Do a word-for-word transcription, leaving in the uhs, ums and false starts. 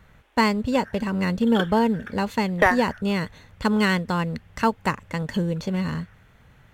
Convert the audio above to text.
แฟนพี่หยัดไปทำงานที่เมลเบิร์นแล้วแฟนพี่หยัดเนี่ยทำงานตอนเข้ากะกลางคืนใช่ไหมคะ